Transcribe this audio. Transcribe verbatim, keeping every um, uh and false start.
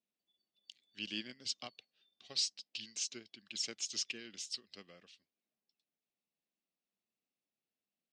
Wir lehnen es ab, Postdienste dem Gesetz des Geldes zu unterwerfen.